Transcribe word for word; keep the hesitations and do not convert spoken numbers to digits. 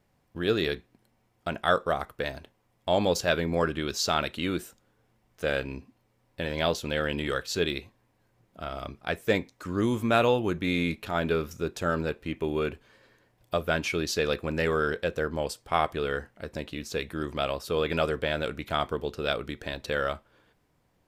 really a an art rock band, almost having more to do with Sonic Youth than anything else when they were in New York City. Um, I think groove metal would be kind of the term that people would eventually say, like when they were at their most popular, I think you'd say groove metal. So like another band that would be comparable to that would be Pantera.